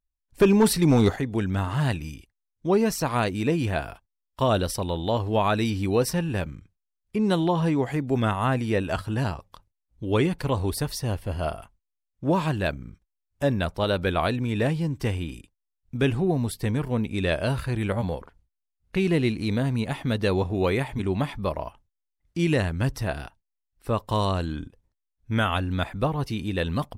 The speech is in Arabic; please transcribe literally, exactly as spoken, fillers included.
فالمسلم يحب المعالي ويسعى إليها. قال صلى الله عليه وسلم: إن الله يحب معالي الأخلاق ويكره سفسافها. واعلم أن طلب العلم لا ينتهي، بل هو مستمر إلى آخر العمر. قيل للإمام أحمد وهو يحمل محبرة: إلى متى؟ فقال: مع المحبرة إلى المقبرة.